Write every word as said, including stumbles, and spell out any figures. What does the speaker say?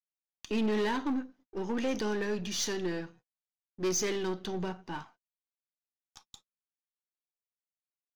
Une larme roulait dans l'œil du sonneur, mais elle n'en tomba pas.